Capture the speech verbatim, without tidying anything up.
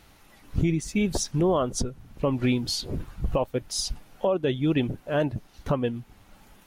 He receives no answer from dreams, prophets, or the Urim and Thummim.